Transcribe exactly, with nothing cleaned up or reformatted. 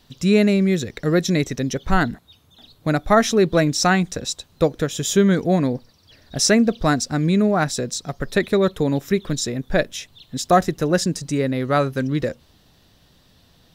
D N A music originated in Japan, when a partially blind scientist, Doctor Susumu Ono, assigned the plant's amino acids a particular tonal frequency and pitch, and started to listen to D N A rather than read it.